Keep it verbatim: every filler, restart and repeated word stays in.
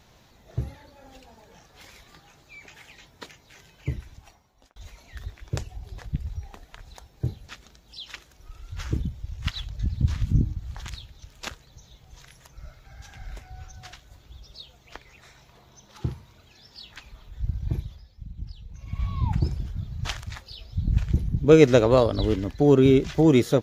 बघितलं का बाबा ना पूरी पुरी